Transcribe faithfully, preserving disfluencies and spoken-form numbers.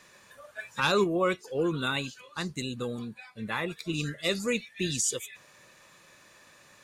I'll work all night until dawn, and I'll clean every piece of